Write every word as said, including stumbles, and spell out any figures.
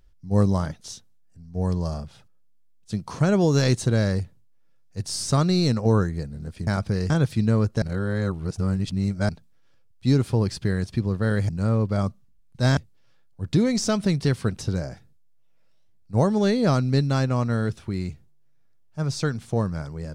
more lights, and more love. It's an incredible day today. It's sunny in Oregon, and if you're happy, and if you know what that area is, beautiful experience. People are very happy to know about that. We're doing something different today. Normally on Midnight on Earth, we have a certain format. We have